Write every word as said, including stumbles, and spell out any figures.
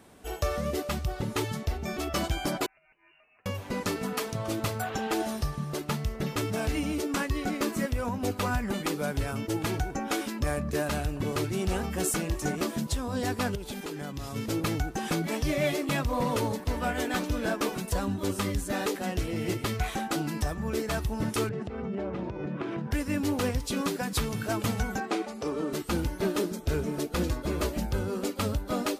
Nali manyinze by'omukwano biba byangu naddala ng'olina kasente ky'oyagala okifuna mangu naye nnyabo kuba lwe nakulaba okutambuziza kale ntambulira ku ntoli z'ennyabo rhythm wekyukakyukamu